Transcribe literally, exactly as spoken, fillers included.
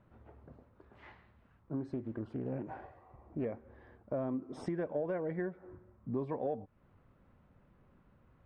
Let me see if you can see that. Yeah. Um, see that all that right here? Those are all